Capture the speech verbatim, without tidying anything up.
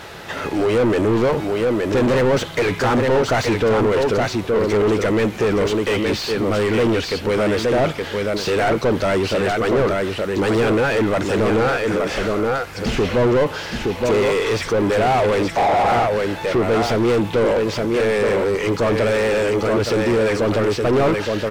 Muy a menudo, muy a menudo tendremos el campo tendremos casi el todo campo, nuestro, casi todo porque nuestro, únicamente los únicamente ex madrileños que puedan estar que puedan serán contra ellos al español. Mañana el Barcelona, el Barcelona supongo, supongo que esconderá o enterrará o enterrará su pensamiento, pensamiento eh, en contra de, en, en el sentido de contra el español.